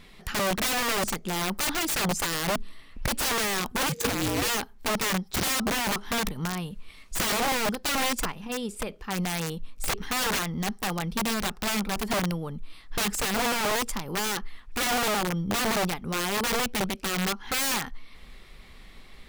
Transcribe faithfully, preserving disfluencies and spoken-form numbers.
ทำเรื่องเลยเสร็จแล้วก็ให้ส่งศาลพิจารณาวินิจฉัยว่าเป็นการชอบด้วยวรรคห้าหรือไม่ศาลรัฐธรรมนูญก็ต้องวินิจฉัยให้เสร็จภายในสิบห้าวันนับแต่วันที่ได้รับร่างรัฐธรรมนูญหากศาลรัฐธรรมนูญวินิจฉัยว่าร่างรัฐธรรมนูญได้บัญญัติไว้ว่าไม่เป็นไปตามวรรคห้า